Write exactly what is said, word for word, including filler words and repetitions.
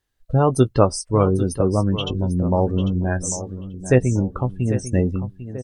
Clouds of dust rose as they rummaged among the mouldering mass, setting them coughing and sneezing.